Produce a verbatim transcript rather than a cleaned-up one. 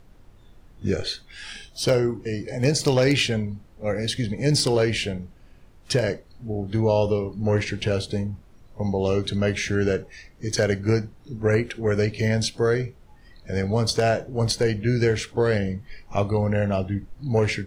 Yes. So a, an installation, or excuse me, insulation tech will do all the moisture testing from below to make sure that it's at a good rate where they can spray. And then once that, once they do their spraying, I'll go in there and I'll do moisture